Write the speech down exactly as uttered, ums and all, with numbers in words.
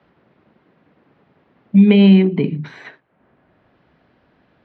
Meu Deus!